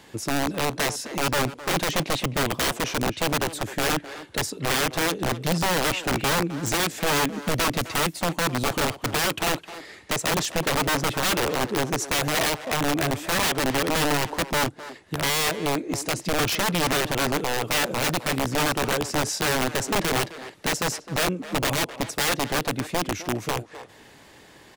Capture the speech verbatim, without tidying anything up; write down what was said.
sondern dass eben unterschiedliche biografische Motive dazu führen, dass Leute in diese Richtung gehen, sehr viel Identitätssuche, die Suche nach Bedeutung, das alles spielt eine wesentliche Rolle. Und es ist daher auch ein, ein Fehler, wenn wir immer nur gucken, ja, ist das die Moschee, die Leute radikalisiert, oder ist es äh, das Internet? Das ist dann überhaupt die zweite, dritte, die vierte Stufe.